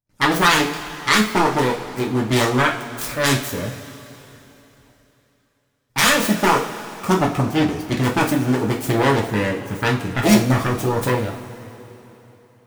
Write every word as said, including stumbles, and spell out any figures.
I was like, I thought that it would be a lot tighter. I actually thought Club Computers, because I thought it was a little bit too early for, for Frankie. I didn't know how to auto that.